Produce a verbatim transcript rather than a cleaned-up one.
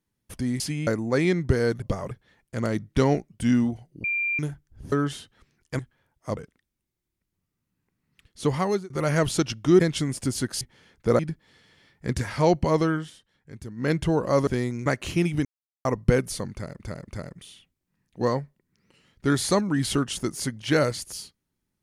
See, I lay in bed about it, and I don't do one Thursday of it. So how is it that I have such good intentions to succeed, that I need and to help others and to mentor other things, and I can't even get out of bed sometimes? Time, times. Well, there's some research that suggests